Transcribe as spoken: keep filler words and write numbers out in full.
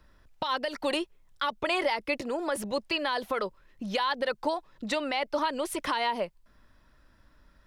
ਪਾਗਲ ਕੁੜੀ, ਆਪਣੇ ਰੈਕੇਟ ਨੂੰ ਮਜ਼ਬੂਤੀ ਨਾਲ ਫੜੋ। ਯਾਦ ਰੱਖੋ ਜੋ ਮੈਂ ਤੁਹਾਨੂੰ ਸਿਖਾਇਆ ਹੈ।